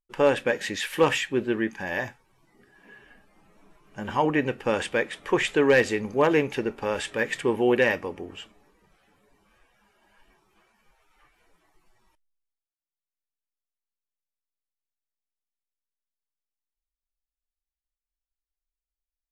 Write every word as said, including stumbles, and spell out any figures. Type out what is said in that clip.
perspex is flush with the repair, and holding the perspex, push the resin well into the perspex to avoid air bubbles.